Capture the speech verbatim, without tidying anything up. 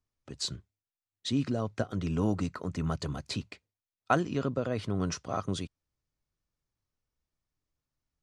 Bitzen. Sie glaubte an die Logik und die Mathematik. All ihre Berechnungen sprachen sich